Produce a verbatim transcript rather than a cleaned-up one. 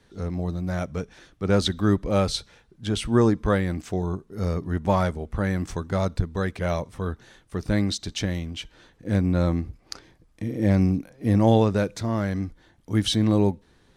uh, more than that, but but as a group, us just really praying for uh, revival, praying for God to break out, for for things to change, and um, and in all of that time, we've seen little